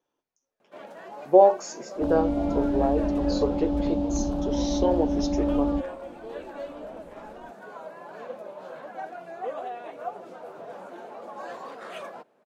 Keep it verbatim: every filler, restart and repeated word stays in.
Box is either to write and subject it to some of his trademark.